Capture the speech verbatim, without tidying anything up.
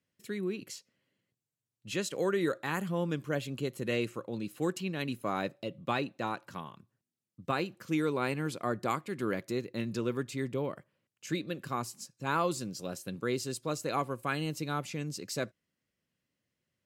three weeks. Just order your at-home impression kit today for only fourteen ninety-five at Byte dot com. Byte clear liners are doctor-directed and delivered to your door. Treatment costs thousands less than braces, plus they offer financing options, except